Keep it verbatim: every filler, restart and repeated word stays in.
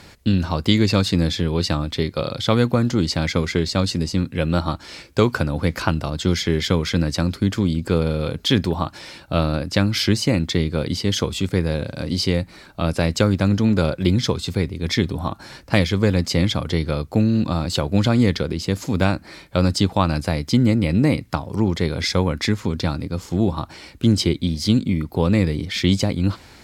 嗯，好，第一个消息呢是我想这个稍微关注一下首饰消息的新人们哈，都可能会看到，就是首饰呢将推出一个制度哈，呃，将实现这个一些手续费的呃一些呃在交易当中的零手续费的一个制度哈，它也是为了减少这个工呃小工商业者的一些负担，然后呢计划呢在今年年内导入这个首尔支付这样的一个服务哈，并且已经与国内的十一家银行